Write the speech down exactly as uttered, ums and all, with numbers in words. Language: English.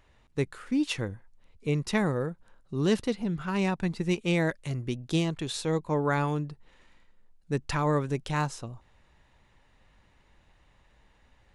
The creature, in terror, lifted him high up into the air and began to circle round the tower of the castle.